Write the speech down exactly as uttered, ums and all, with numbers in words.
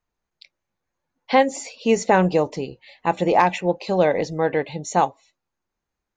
Hence he is found guilty, after the actual killer is murdered himself.